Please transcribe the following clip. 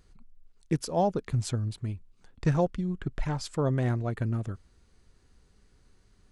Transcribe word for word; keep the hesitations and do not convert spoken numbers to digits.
It's all that concerns me, to help you to pass for a man like another.